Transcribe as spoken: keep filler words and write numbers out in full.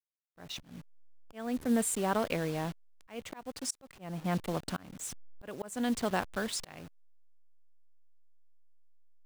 freshman. Hailing from the Seattle area, I had traveled to Spokane a handful of times, but it wasn't until that first day